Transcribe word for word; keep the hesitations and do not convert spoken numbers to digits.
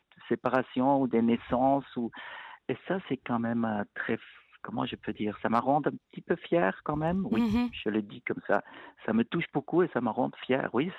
séparation ou des naissances. Ou... Et ça, c'est quand même euh, très... Comment je peux dire? Ça me rend un petit peu fière quand même. Oui, mm-hmm. je le dis comme ça. Ça me touche beaucoup et ça me rend fière, oui.